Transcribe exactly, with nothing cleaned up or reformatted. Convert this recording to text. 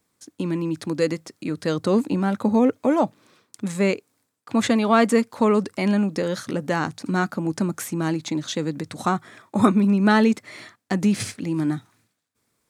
אם אני מתמודדת יותר טוב עם האלכוהול או לא. וכמו שאני רואה את זה, כל עוד אין לנו דרך לדעת מה הכמות המקסימלית שנחשבת בטוחה, או המינימלית, עדיף להימנע.